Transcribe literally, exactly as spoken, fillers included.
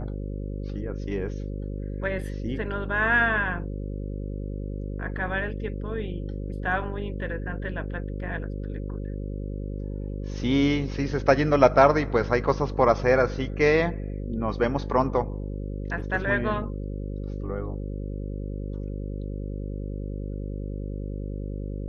Sí, así es. Pues sí. Se nos va a acabar el tiempo y estaba muy interesante la plática de las películas. Sí, sí, se está yendo la tarde y pues hay cosas por hacer, así que nos vemos pronto. Hasta luego. Hasta luego.